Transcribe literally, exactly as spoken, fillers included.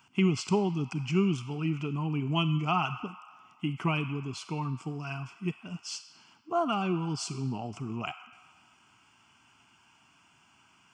He was told that the Jews believed in only one God, but he cried with a scornful laugh, "Yes, but I will soon alter that."